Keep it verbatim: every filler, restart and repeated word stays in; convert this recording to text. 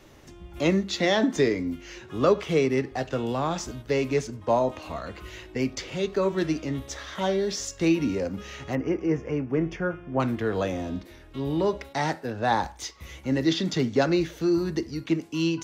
Enchanting. Located at the Las Vegas ballpark, they take over the entire stadium, and it is a winter wonderland. Look at that. In addition to yummy food that you can eat,